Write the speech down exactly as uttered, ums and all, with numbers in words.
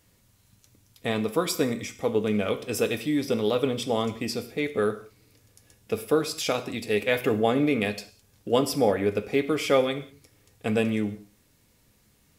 And the first thing that you should probably note is that if you used an eleven inch long piece of paper, the first shot that you take after winding it once more, you had the paper showing, and then you